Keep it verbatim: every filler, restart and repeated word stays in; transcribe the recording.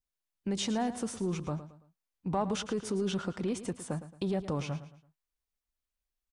Начинается служба. Бабушка и Цулыжиха крестятся, и я тоже.